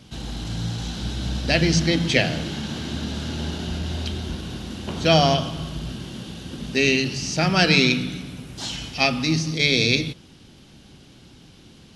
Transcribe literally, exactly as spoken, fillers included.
That is scripture. So, the summary of this eight